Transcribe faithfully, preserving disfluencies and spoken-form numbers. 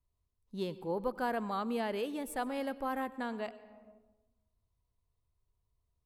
என் கோபக்கார மாமியாரே என் சமையல பாராட்டினாங்க.